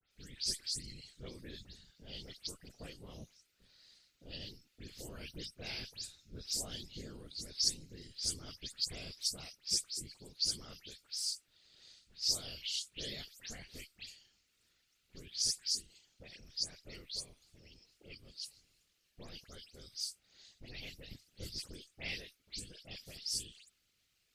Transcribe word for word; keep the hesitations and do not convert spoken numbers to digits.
three sixty loaded, and it's working quite well. And before I did that, this line here was missing the SimObjects paths dot six equals SimObjects slash J F traffic three sixty. That was not there, so I mean it was blank like this, and I had to physically add it to the F S C.